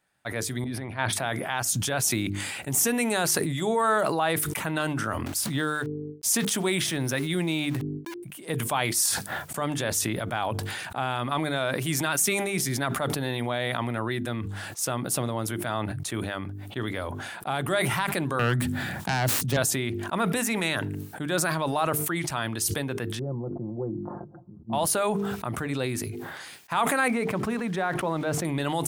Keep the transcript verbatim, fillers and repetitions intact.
I guess you've been using hashtag Ask Jesse and sending us your life conundrums, your situations that you need advice from Jesse about. Um, I'm gonna. He's not seeing these. He's not prepped in any way. I'm gonna read them. Some some of the ones we found to him. Here we go. Uh, Greg Hackenberg asks Jesse, "I'm a busy man who doesn't have a lot of free time to spend at the gym lifting weights. Also, I'm pretty lazy. How can I get completely jacked while investing minimal